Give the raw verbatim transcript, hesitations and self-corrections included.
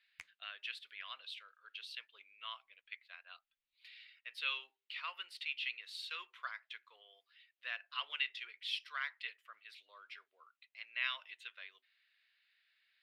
uh, just to be honest, are, are just simply not going to pick that up. And so Calvin's teaching is so practical that I wanted to extract it from his larger work, and now it's available.